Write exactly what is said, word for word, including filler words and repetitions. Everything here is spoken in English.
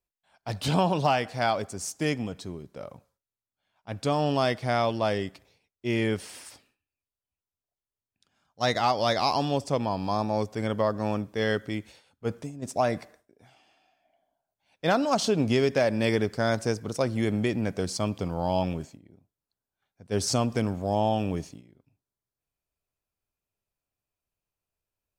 I don't like how it's a stigma to it, though. I don't like how, like, if, like, I like I almost told my mom I was thinking about going to therapy, but then it's like, and I know I shouldn't give it that negative context, but it's like you admitting that there's something wrong with you, that there's something wrong with you.